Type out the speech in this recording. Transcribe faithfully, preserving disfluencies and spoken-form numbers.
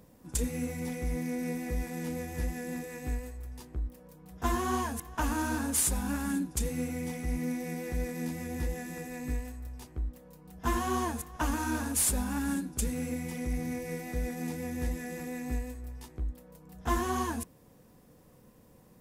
Asante, asante, asante.